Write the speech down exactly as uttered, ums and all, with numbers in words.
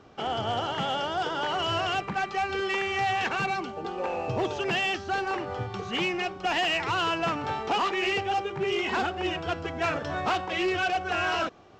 तजल्ली हरम हुस्ने सनम जीनत है आलम हकीकत भी हकीकत कर हकीकत